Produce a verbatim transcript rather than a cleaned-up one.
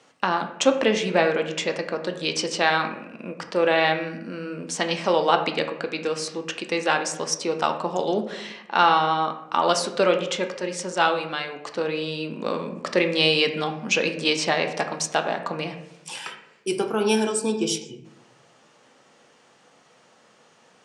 A čo prežívajú rodičia takéhoto dieťaťa, ktoré sa nechalo lapiť ako keby do slučky tej závislosti od alkoholu, a, ale sú to rodičia, ktorí sa zaujímajú, ktorí, ktorým nie je jedno, že ich dieťa je v takom stave, akom je. Je to pro ně hrozně těžký.